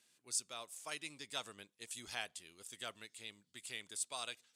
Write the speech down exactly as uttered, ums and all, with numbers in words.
was about fighting the government if you had to, if the government came became despotic.